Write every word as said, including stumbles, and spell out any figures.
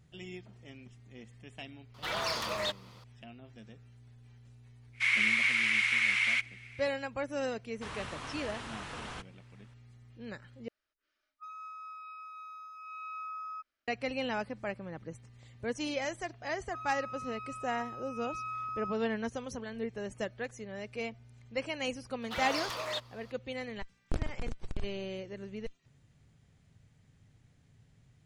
salir en este Simon Shaun of the Dead. También va a salir en de Carter. Pero no por eso quiere decir que está chida. No, tienes que verla por eso. No, yo... para que alguien la baje para que me la preste. Pero sí, ha de estar, ha de estar padre, pues se ve que está dos dos. Pero pues bueno, no estamos hablando ahorita de Star Trek, sino de que dejen ahí sus comentarios, a ver qué opinan en la página eh, de los videos.